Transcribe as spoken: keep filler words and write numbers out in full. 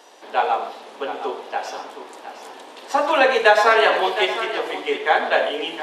dalam bentuk dasar. Satu lagi dasar yang mungkin kita fikirkan dan ingin